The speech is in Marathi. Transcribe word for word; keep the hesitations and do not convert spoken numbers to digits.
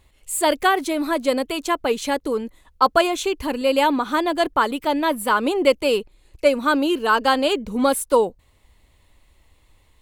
सरकार जेव्हा जनतेच्या पैशातून अपयशी ठरलेल्या महानगरपालिकांना जामीन देते तेव्हा मी रागाने धुमसतो.